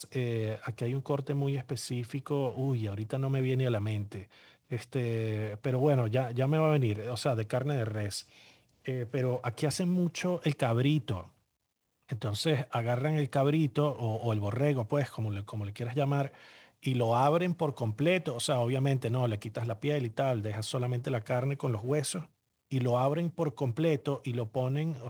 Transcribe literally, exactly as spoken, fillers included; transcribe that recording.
Eh, aquí hay un corte muy específico. Uy, ahorita no me viene a la mente. Este, pero bueno, ya, ya me va a venir. O sea, de carne de res. Eh, pero aquí hacen mucho el cabrito. Entonces agarran el cabrito o, o el borrego, pues, como le, como le quieras llamar, y lo abren por completo. O sea, obviamente no, le quitas la piel y tal, dejas solamente la carne con los huesos y lo abren por completo y lo ponen, o